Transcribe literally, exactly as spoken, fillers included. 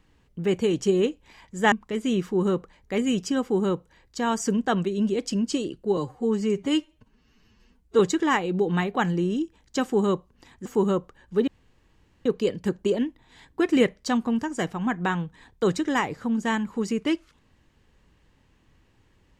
Về thể chế, rằng cái gì phù hợp, cái gì chưa phù hợp cho xứng tầm với ý nghĩa chính trị của khu di tích. Tổ chức lại bộ máy quản lý cho phù hợp, phù hợp với điều kiện thực tiễn, quyết liệt trong công tác giải phóng mặt bằng, tổ chức lại không gian khu di tích.